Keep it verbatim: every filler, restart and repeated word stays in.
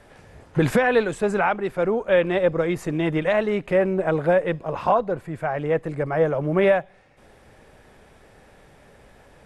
بالفعل الأستاذ العمري فاروق نائب رئيس النادي الأهلي كان الغائب الحاضر في فعاليات الجمعية العمومية